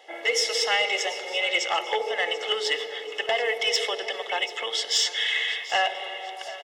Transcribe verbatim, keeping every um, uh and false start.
These societies and communities are open and inclusive, the better it is for the democratic process. Uh,